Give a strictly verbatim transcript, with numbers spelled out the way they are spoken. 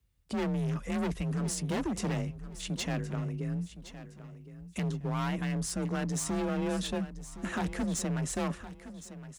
Dear me, how everything comes together today, she chattered on again. And why I am so glad to see you, Alyosha, I couldn't say myself.